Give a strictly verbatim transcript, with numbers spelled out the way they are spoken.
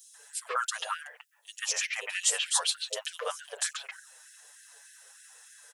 First retired and distributed his forces into Plymouth and Exeter.